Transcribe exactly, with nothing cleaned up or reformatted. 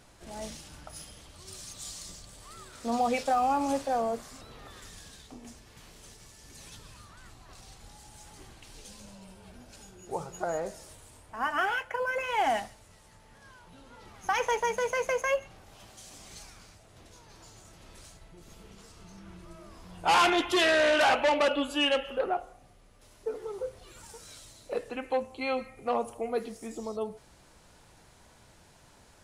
Mas... Não morri pra uma, morri pra outra. Porra, K S. Caraca, mané! Sai, sai, sai, sai, sai, sai, sai! Ah, mentira! Bomba do Zira, filha da... É triple kill. Nossa, como é difícil mandar um...